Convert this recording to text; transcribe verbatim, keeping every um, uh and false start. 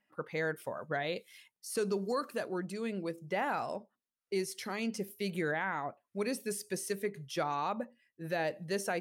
prepared for, right? So the work that we're doing with Dell is trying to figure out what is the specific job that this I